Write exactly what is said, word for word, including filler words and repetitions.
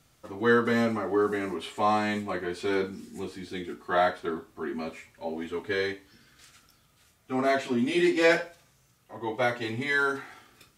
The wear band, my wear band was fine. Like I said, unless these things are cracked, they're pretty much always okay. Don't actually need it yet. I'll go back in here,